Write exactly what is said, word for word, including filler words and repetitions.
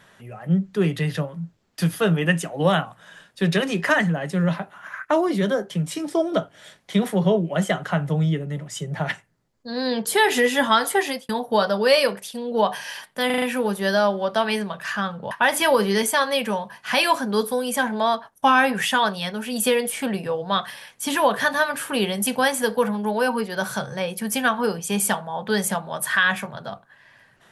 员对这种就氛围的搅乱啊，就整体看起来就是还还会觉得挺轻松的，挺符合我想看综艺的那种心态。嗯，确实是，好像确实挺火的，我也有听过，但是我觉得我倒没怎么看过。而且我觉得像那种还有很多综艺，像什么《花儿与少年》，都是一些人去旅游嘛。其实我看他们处理人际关系的过程中，我也会觉得很累，就经常会有一些小矛盾、小摩擦什么的。